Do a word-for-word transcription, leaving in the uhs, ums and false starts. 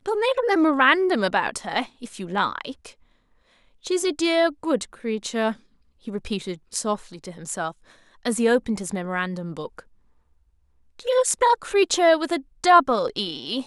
But make a memorandum about her, if you like. She's a dear, good creature, he repeated softly to himself as he opened his memorandum book. Do you spell creature with a double E?